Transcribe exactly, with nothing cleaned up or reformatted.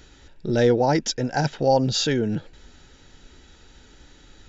Lay White in F one soon.